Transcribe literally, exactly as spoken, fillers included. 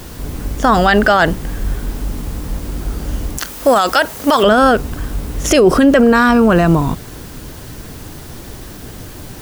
สองวันก่อนผัวก็บอกเลิกสิวขึ้นเต็มหน้าไปหมดเลยหมอ